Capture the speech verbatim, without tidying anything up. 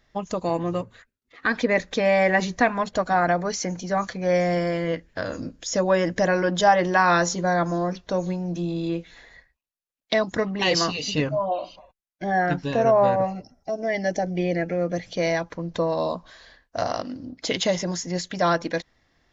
molto comodo. Anche perché la città è molto cara, poi ho sentito anche che eh, se vuoi per alloggiare là si paga molto, quindi è un Eh problema. sì, sì, Però, è eh, vero, è vero. però a noi è andata bene proprio perché appunto ehm, cioè, cioè, siamo stati ospitati